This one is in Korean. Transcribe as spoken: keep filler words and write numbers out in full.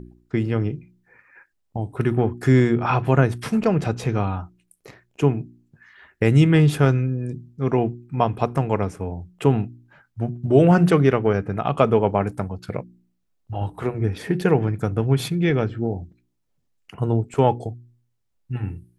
그 인형이. 어, 그리고 그, 아, 뭐라 해야지, 풍경 자체가 좀 애니메이션으로만 봤던 거라서 좀 모- 몽환적이라고 해야 되나? 아까 너가 말했던 것처럼. 어, 그런 게 실제로 보니까 너무 신기해가지고, 아, 너무 좋았고. 음.